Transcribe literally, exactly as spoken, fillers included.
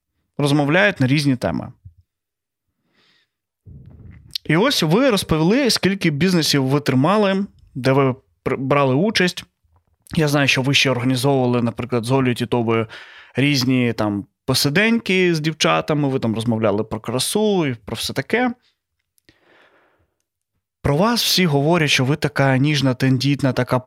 розмовляють на різні теми. І ось ви розповіли, скільки бізнесів ви тримали, де ви брали участь. Я знаю, що ви ще організовували, наприклад, з Олею Тітовою різні там посиденьки з дівчатами, ви там розмовляли про красу і про все таке. Про вас всі говорять, що ви така ніжна, тендітна, така